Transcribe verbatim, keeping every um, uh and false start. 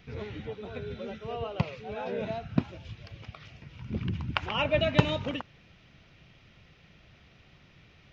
मार बेटा गेना फुट